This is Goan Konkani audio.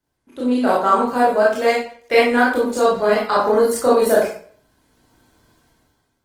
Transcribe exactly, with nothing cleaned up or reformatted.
तुम्ही लोकां मुखार वतले तेन्ना तुमचो भंय आपुणूच कमी जातलो.